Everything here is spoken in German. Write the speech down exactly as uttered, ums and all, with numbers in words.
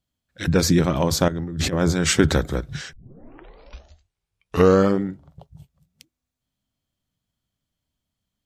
dass ihre Aussage möglicherweise erschüttert wird. Ähm